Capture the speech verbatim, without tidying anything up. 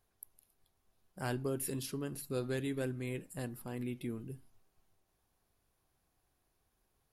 Albert's instruments were very well made and finely tuned.